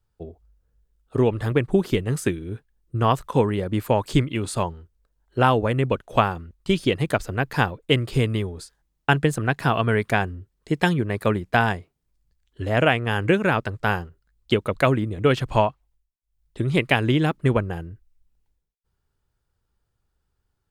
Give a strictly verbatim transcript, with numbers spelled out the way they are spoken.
รวมทั้งเป็นผู้เขียนหนังสือ North Korea Before Kim Il-sung เล่าไว้ในบทความที่เขียนให้กับสำนักข่าว เอ็น เค News อันเป็นสำนักข่าวอเมริกันที่ตั้งอยู่ในเกาหลีใต้และรายงานเรื่องราวต่างๆเกี่ยวกับเกาหลีเหนือโดยเฉพาะถึงเหตุการณ์ลี้ลับในวันนั้น